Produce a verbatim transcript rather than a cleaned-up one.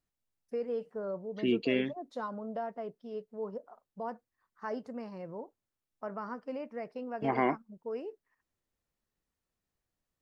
फिर एक वो मैं जो ठीक कह है। रही थी ना, चामुंडा टाइप की एक वो है, बहुत हाइट में है वो। और वहां के लिए ट्रैकिंग हाँ वगैरह हाँ। का हम कोई